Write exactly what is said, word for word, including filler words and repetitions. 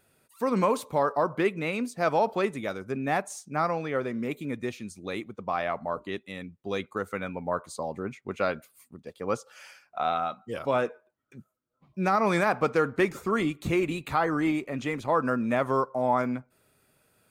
for the most part, our big names have all played together. The Nets, not only are they making additions late with the buyout market in Blake Griffin and LaMarcus Aldridge, which I ridiculous. Uh, yeah. But not only that, but their big three, K D, Kyrie, and James Harden, are never on